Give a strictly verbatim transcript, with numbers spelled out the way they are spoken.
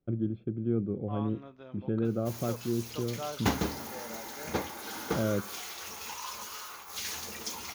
gelişebiliyordu. O hani Anladım. bir O şeyleri daha kız çok farklı çok yaşıyor. daha sinirli herhalde. Evet.